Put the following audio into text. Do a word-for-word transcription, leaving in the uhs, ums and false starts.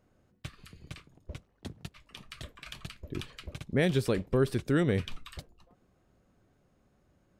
Dude, man just like bursted through me.